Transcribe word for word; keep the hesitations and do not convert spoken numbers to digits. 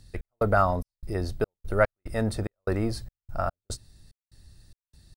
the color balance is built directly into the L E Ds. Uh, just